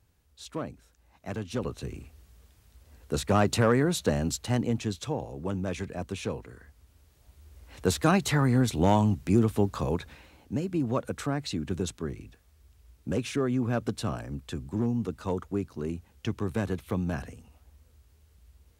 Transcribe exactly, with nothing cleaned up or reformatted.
strength, and agility. The Skye Terrier stands ten inches tall when measured at the shoulder. The Skye Terrier's long, beautiful coat may be what attracts you to this breed. Make sure you have the time to groom the coat weekly to prevent it from matting.